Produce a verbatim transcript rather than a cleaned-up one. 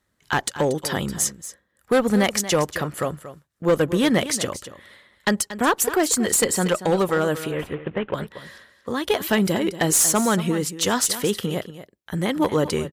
At all times. Where will the next job come from? Will there be a next job? And perhaps the question that sits under all of our other fears is the big one. Will I get found out as someone who is just faking it? And then what will I do?